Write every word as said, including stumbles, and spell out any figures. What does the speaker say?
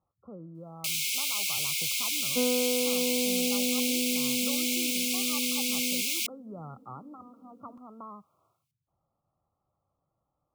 thì uh, nó đâu gọi là cuộc sống nữa. À, thì mình đâu có biết là đôi khi những cái không không hợp thị hiếu bây giờ ở năm hai không hai ba